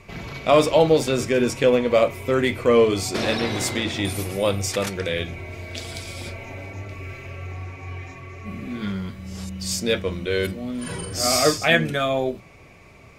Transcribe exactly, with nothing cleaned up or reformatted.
That was almost as good as killing about thirty crows and ending the species with one stun grenade. Hmm. Snip them, dude. Uh, I, I have no